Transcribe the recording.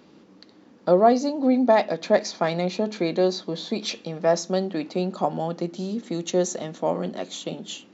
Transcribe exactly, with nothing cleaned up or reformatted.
a rising greenback attracts financial traders who switch investments between commodity futures and foreign exchange